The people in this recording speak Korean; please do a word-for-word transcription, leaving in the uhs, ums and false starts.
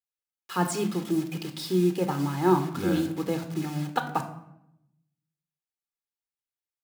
바지 부분이 되게 길게 남아요. 그리고 네. 이 모델 같은 경우는 딱 맞